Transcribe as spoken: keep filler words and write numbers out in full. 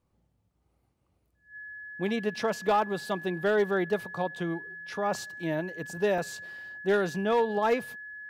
We need to trust God with something very, very difficult to trust in. It's this: there is no life